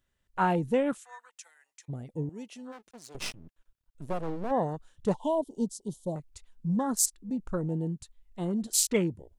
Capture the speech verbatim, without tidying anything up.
I therefore return to my original position, that a law, to have its effect, must be permanent and stable.